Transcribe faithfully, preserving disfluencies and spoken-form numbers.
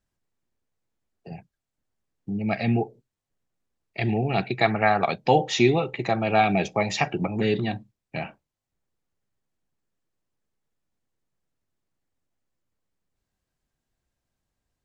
Dạ. Nhưng mà em muốn em muốn là cái camera loại tốt xíu á, cái camera mà quan sát được ban đêm nha. Dạ.